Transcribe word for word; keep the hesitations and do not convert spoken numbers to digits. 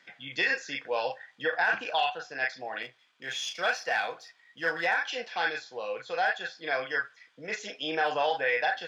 you didn't sleep well, you're at the office the next morning, you're stressed out, your reaction time is slowed, so that just, you know, you're missing emails all day, that just